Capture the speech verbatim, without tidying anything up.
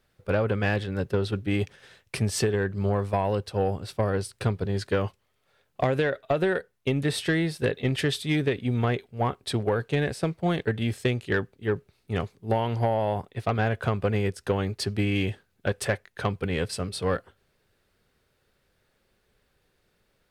But I would imagine that those would be considered more volatile as far as companies go. Are there other industries that interest you that you might want to work in at some point? Or do you think you're, you're, you know, long haul, if I'm at a company, it's going to be a tech company of some sort?